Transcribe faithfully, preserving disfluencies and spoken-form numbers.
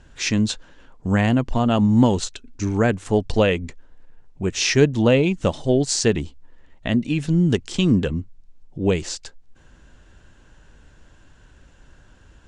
actions ran upon a most dreadful plague, which should lay the whole city, and even the kingdom, waste.